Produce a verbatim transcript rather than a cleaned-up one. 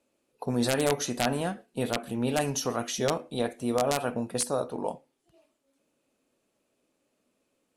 Comissari a Occitània i reprimí la insurrecció i activà la reconquesta de Toló.